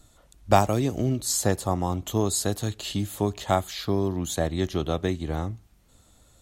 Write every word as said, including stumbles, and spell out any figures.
برای اون سه تا مانتو سه تا کیف و کفش و روسری جدا بگیرم؟